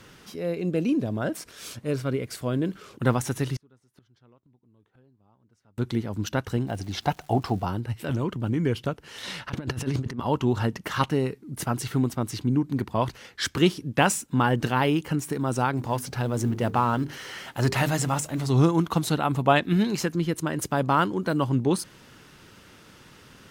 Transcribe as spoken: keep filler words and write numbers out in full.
In Berlin damals, das war die Ex-Freundin, und da war es tatsächlich so, dass es zwischen Charlottenburg und Neukölln war, und das war wirklich auf dem Stadtring, also die Stadtautobahn, da ist eine Autobahn in der Stadt, hat man tatsächlich mit dem Auto halt Karte zwanzig, fünfundzwanzig Minuten gebraucht, sprich das mal drei, kannst du immer sagen, brauchst du teilweise mit der Bahn, also teilweise war es einfach so, und kommst du heute Abend vorbei, ich setze mich jetzt mal in zwei Bahnen und dann noch einen Bus.